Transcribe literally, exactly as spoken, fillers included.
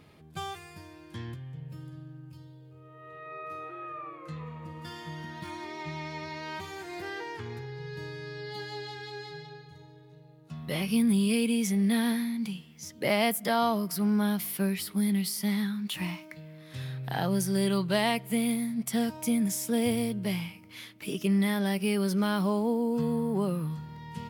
Back in the eighties and nineties, Bats Dogs were my first winter soundtrack. I was little back then, tucked in the sled bag, peeking out like it was my whole world.